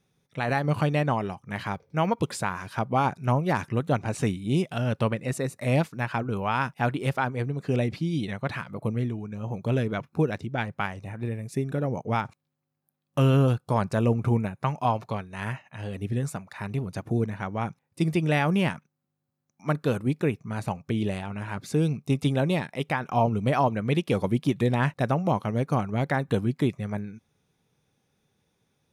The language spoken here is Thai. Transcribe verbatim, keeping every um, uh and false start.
รายได้ไม่ค่อยแน่นอนหรอกนะครับน้องมาปรึกษาครับว่าน้องอยากลดหย่อนภาษีเออตัวเป็น เอส เอส เอฟ นะครับหรือว่า แอล ดี เอฟ อาร์ เอ็ม เอฟ นี่มันคืออะไรพี่นะก็ถามแบบคนไม่รู้เนอะผมก็เลยแบบพูดอธิบายไปนะครับในทั้งสิ้นก็ต้องบอกว่าเออก่อนจะลงทุนอ่ะต้องออมก่อนนะเออนี่เป็นเรื่องสำคัญที่ผมจะพูดนะครับว่าจริงๆแล้วเนี่ยมันเกิดวิกฤตมาสองปีแล้วนะครับซึ่งจริงๆแล้วเนี่ยไอ้การออมหรือไม่ออมเนี่ยไม่ได้เกี่ยวกับวิกฤตด้วยนะแต่ต้องบอกกันไว้ก่อนว่าการเกิดวิกฤตเนี่ยมัน